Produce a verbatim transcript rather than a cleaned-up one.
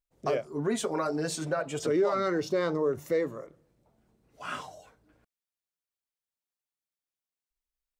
Yeah. A recent one, and this is not just so a you plug. Don't understand the word favorite. Wow.